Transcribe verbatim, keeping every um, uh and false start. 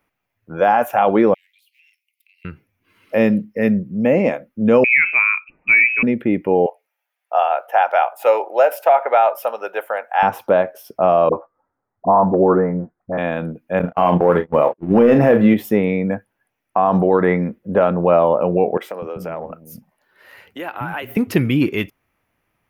That's how we learn. Hmm. And and man, no many people uh, tap out. So let's talk about some of the different aspects of onboarding and and onboarding well. When have you seen onboarding done well, and what were some of those elements? Yeah, I think to me it